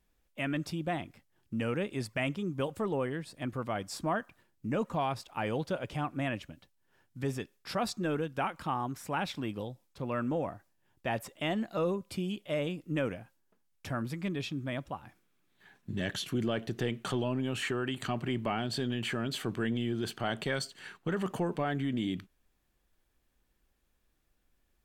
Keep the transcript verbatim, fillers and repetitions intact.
M and T Bank. Nota is banking built for lawyers and provides smart, no-cost I O L T A account management. Visit trustnota.com slash legal to learn more. That's N O T A Nota. Terms and conditions may apply. Next, we'd like to thank Colonial Surety Company Bonds and Insurance for bringing you this podcast. Whatever court bond you need,